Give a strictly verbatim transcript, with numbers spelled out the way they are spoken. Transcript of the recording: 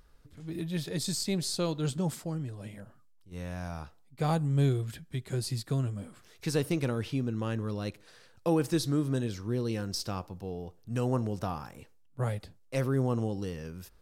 It just it just seems so. There's no formula here. Yeah. God moved because he's going to move. Because I think in our human mind, we're like, oh, if this movement is really unstoppable, no one will die. Right. Everyone will live.